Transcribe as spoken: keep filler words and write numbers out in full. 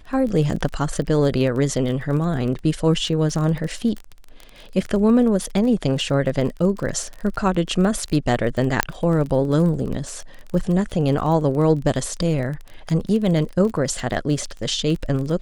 Hardly had the possibility arisen in her mind before she was on her feet. If the woman was anything short of an ogress, her cottage must be better than that horrible loneliness, with nothing in all the world but a stair, and even an ogress had at least the shape and look